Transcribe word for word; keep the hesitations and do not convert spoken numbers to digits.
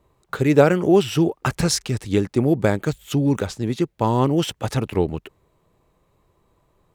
خریدارن اوس زو اتھس کیتھ ییٚلہ تمو بینکس ژوٗر گژھنہٕ وز پان اوس پتھر تروومت۔